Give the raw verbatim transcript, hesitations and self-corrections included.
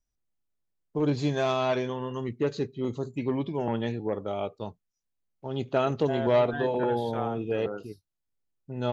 originali, non, non mi piace più, infatti dico l'ultimo non ho neanche guardato. Ogni tanto mi Eh, non è guardo i interessante vecchi. adesso. No,